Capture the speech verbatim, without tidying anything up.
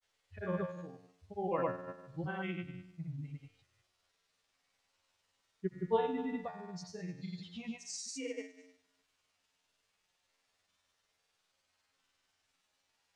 pitiful, poor, blind, and naked. You're blinded by those things. You can't see it.